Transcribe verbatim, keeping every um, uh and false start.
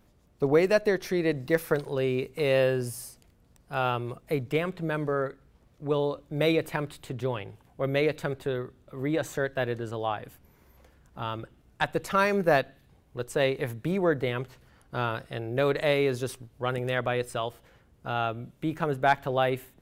The way that they're treated differently is um, a damped member will, may attempt to join or may attempt to reassert that it is alive. Um, at the time that, let's say, if B were damped uh, and node A is just running there by itself, um, B comes back to life,